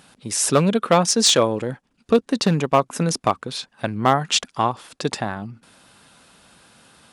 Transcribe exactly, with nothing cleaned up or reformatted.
He slung it across his shoulder, put the tinderbox in his pocket, and marched off to town.